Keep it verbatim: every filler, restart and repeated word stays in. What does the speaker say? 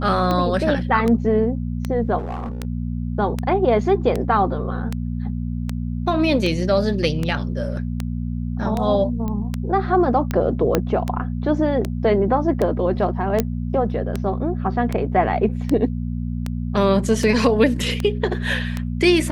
嗯，我想第三只是什么？什么？哎，也是捡到的吗？后面几只都是领养的，然后、哦、那他们都隔多久啊？就是对你都是隔多久才会又觉得说，嗯，好像可以再来一次？嗯，这是个好问题。第三